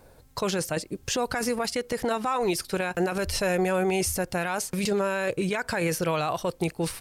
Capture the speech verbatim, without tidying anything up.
korzystać. I przy okazji właśnie tych nawałnic, które nawet miały miejsce teraz, widzimy, jaka jest rola ochotników